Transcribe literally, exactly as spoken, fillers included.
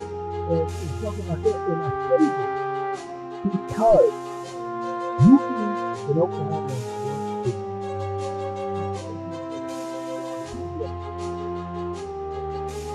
and it's something like that. And I say that because you can, in Oklahoma,